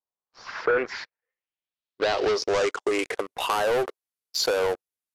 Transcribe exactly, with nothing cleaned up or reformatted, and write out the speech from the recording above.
since that was likely compiled, so